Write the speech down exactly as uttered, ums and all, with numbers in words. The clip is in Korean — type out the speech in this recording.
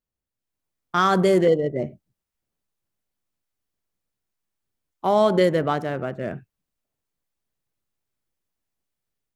아, 네네네네. 어, 네네, 맞아요, 맞아요.